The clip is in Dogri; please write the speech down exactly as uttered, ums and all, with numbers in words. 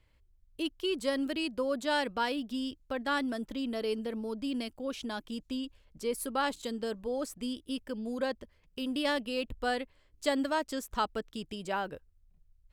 इक्की जनवरी दो ज्हार बाई गी प्रधान मंत्री नरेंद्र मोदी ने घोशना कीती जे सुभाष चंद्र बोस दी इक मूरत इंडिया गेट पर चंदवा च स्थापत कीती जाग।